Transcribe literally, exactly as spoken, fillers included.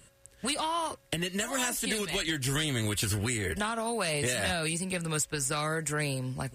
We all... And it never has to human. do with what you're dreaming, which is weird. Not always. Yeah. No, you can give the most bizarre dream. Like,